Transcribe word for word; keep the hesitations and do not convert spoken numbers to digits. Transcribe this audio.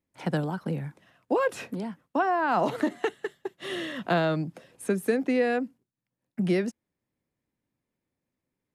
Heather Locklear. What? Yeah. Wow. um, so Cynthia gives